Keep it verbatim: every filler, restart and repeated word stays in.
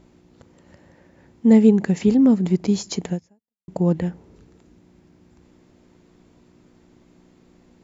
новинка фильмов две тысячи двадцатого года